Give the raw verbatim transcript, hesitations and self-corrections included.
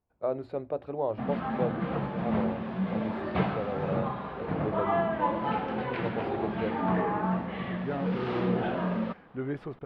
Ah, nous sommes pas très loin, je pense qu'on peut aller facilement dans un des six pour faire la, la tournée de la Lune. Qu'est-ce que vous en pensez, Capitaine? Eh bien, euh, le vaisseau